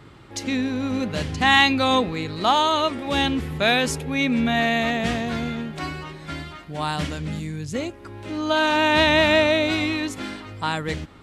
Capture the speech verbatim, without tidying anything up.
To the tango we loved when first we met, while the music plays, I recall